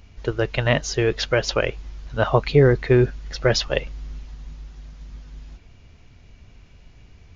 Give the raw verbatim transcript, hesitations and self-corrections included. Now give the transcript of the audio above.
to the Kanetsu Expressway and the Hokuriku Expressway.